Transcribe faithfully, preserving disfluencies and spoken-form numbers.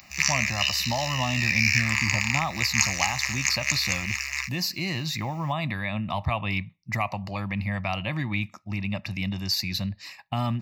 Just wanted to drop a small reminder in here if you have not listened to last week's episode. This is your reminder, and I'll probably drop a blurb in here about it every week leading up to the end of this season. Um,